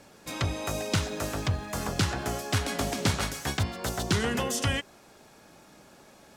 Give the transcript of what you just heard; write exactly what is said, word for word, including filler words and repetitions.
We're no strangers.